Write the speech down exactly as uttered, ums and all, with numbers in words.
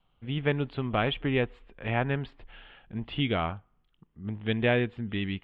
Wie wenn du zum Beispiel jetzt hernimmst, einen Tiger, wenn der jetzt ein Baby